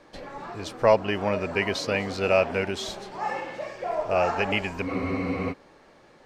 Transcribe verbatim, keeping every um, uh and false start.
is probably one of the biggest things that I've noticed uh, that needed the